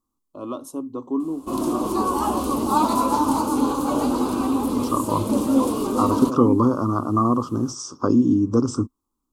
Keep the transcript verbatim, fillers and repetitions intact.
آه لا، ساب ده كله وكان سافر ما شاء الله. على فكرة والله أنا أنا أعرف ناس حقيقي درست